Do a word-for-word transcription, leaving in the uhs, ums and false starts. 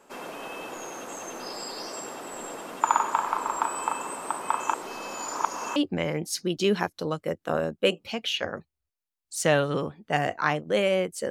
Treatments, we do have to look at the big picture. So the eyelids,